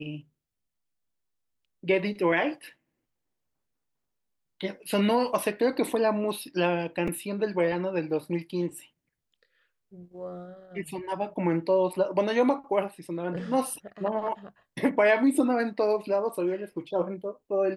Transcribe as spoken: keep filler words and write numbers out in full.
Get It Right. Que sonó, o sea, creo que fue la, mus- la canción del verano del dos mil quince. Y Wow. sonaba como en todos lados. Bueno, yo me acuerdo si sonaba en... No sé, no. Para mí sonaba en todos lados, o yo la escuchaba en to- todo el